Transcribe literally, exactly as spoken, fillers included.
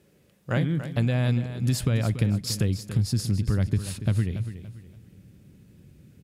right? Mm-hmm. Right? And then this way I can stay consistently productive every day.